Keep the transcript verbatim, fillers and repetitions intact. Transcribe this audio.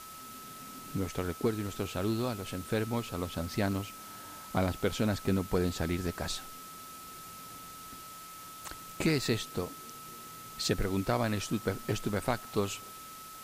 Nuestro recuerdo y nuestro saludo a los enfermos, a los ancianos, a las personas que no pueden salir de casa. ¿Qué es esto?, se preguntaban estupefactos